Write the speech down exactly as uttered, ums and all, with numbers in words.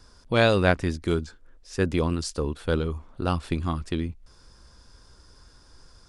"Well, that is good," said the honest old fellow, laughing heartily.